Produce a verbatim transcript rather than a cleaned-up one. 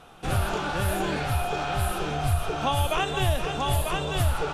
پابنده پابنده